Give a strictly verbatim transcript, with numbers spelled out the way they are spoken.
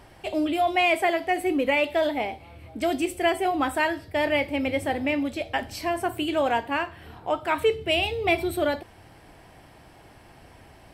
उंगलियों में ऐसा लगता है जैसे मिरेकल है। जो जिस तरह से वो मसाज कर रहे थे मेरे सर में, मुझे अच्छा सा फील हो रहा था और काफ़ी पेन महसूस हो रहा था।